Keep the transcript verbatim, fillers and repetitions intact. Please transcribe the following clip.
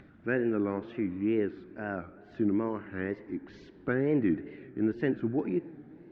that in the last few years, uh, cinema has expanded in the sense of what you